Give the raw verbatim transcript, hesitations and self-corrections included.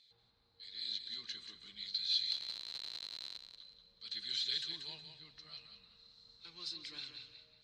It is beautiful beneath the sea. But if you stay too long, you'll drown. I wasn't drowning.